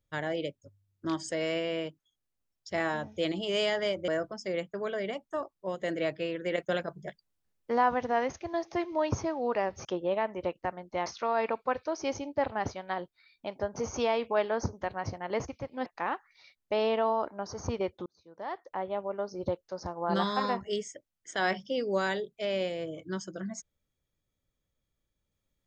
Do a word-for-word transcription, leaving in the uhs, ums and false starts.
Ahora directo. No sé, o sea, ¿tienes idea de, de puedo conseguir este vuelo directo o tendría que ir directo a la capital? La verdad es que no estoy muy segura si que llegan directamente a nuestro aeropuerto, si es internacional. Entonces sí hay vuelos internacionales que te- no es acá, pero no sé si de tu ciudad haya vuelos directos a No, Guadalajara. y s- sabes que igual eh, nosotros